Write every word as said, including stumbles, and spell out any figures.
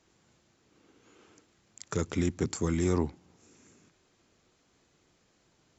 как лепят валеру